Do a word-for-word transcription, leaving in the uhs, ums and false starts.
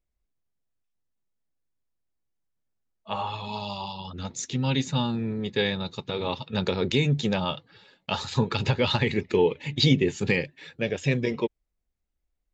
ああ、夏木マリさんみたいな方が、なんか元気な、あの方が入るといいですね。なんか宣伝